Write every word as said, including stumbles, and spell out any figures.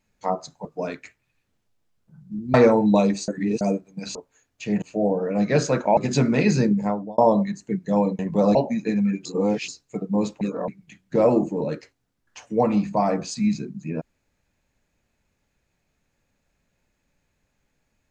consequence, like my own life series rather than this chain four. And I guess like all, it's amazing how long it's been going, but like all these animated shows for the most part are to go for like twenty-five seasons, you know.